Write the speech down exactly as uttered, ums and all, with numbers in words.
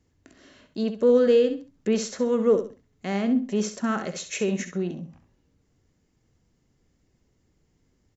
Ipoh Lane Bristol Road and Vista Exhange Green